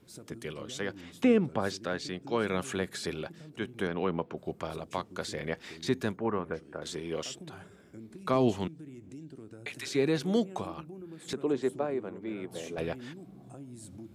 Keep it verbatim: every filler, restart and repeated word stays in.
tiloissa ja tempaistaisiin koiran fleksillä tyttöjen uimapuku päällä pakkaseen ja sitten pudotettaisiin jostain. Kauhun ehtisi edes mukaan. Se tulisi päivän viiveellä ja